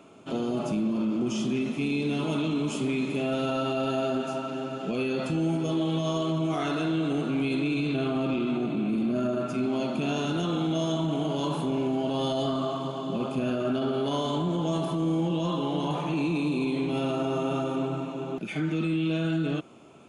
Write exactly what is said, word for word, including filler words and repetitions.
والمشركين والمشركات ويتوب الله على المؤمنين والمؤمنات وكان الله غفورا وكان الله غفورا رحيما. الحمد لله